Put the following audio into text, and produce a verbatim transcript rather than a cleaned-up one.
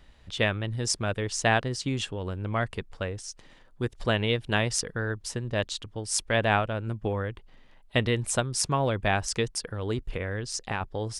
Jem and his mother sat as usual in the marketplace, with plenty of nice herbs and vegetables spread out on the board, and in some smaller baskets early pears, apples,